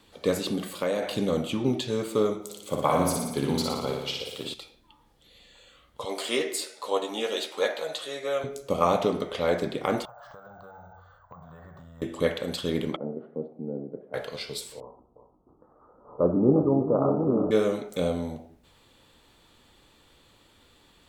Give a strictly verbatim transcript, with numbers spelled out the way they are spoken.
der sich mit freier Kinder- und Jugendhilfe, Verbands- und Bildungsarbeit beschäftigt. Konkret koordiniere ich Projektanträge, berate und begleite die Antragstellenden und lege die Projektanträge dem angeschlossenen Begleitausschuss vor. Bei Genehmigung der Anträge ähm,